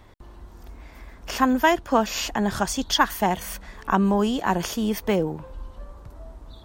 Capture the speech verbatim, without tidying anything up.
Llanfair pwll yn achosi trafferth a mwy ar y llif byw.